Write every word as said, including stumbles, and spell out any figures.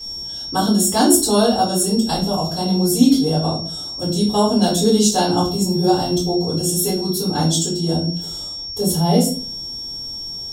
machen das ganz toll, aber sind einfach auch keine Musiklehrer. Und die brauchen natürlich dann auch diesen Höreindruck und das ist sehr gut zum Einstudieren. Das heißt,